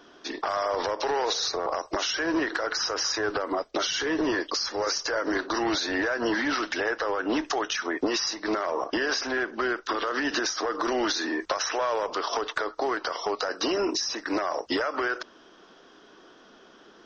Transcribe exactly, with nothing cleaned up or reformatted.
А вопрос отношений как с соседом, отношений с властями Грузии, я не вижу для этого ни почвы, ни сигнала. Если бы правительство Грузии послало бы хоть какой-то, хоть один сигнал, я бы это